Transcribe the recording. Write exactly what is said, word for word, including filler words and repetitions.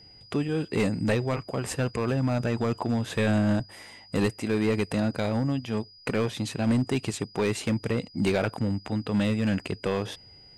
tuyo, eh, da igual cuál sea el problema, da igual cómo sea el estilo de vida que tenga cada uno. Yo creo sinceramente que se puede siempre llegar a como un punto medio en el que todos